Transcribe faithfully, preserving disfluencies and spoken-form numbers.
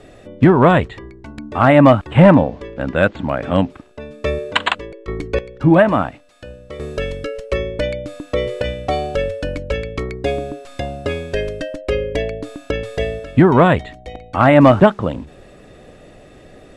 You're right. I am a camel, and that's my hump. Who am I? You're right. I am a duckling.